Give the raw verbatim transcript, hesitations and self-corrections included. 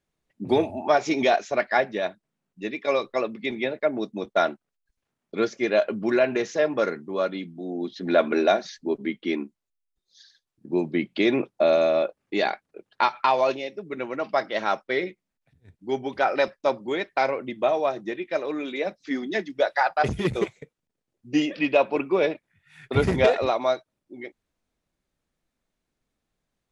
gue masih nggak serak aja. Jadi kalau kalau bikin gini kan mut-mutan. Terus kira bulan Desember dua ribu sembilan belas gue bikin gue bikin uh, ya awalnya itu benar-benar pakai H P. Gue buka laptop gue taruh di bawah. Jadi kalau lu lihat view-nya juga ke atas gitu di di dapur gue. Terus nggak lama